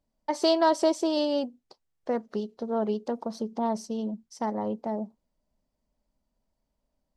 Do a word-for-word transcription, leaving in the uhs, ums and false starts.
Así, no sé si Pepito, Dorito, cositas así, saladitas.